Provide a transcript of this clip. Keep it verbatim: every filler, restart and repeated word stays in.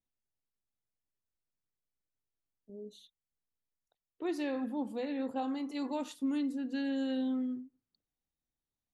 Pois, Pois eu vou ver, eu realmente eu gosto muito de,